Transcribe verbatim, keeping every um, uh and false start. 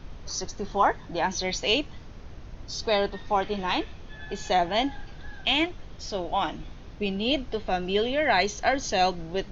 sixty-four. The answer is eight. Square root of forty-nine is seven, and so on. We need to familiarize ourselves with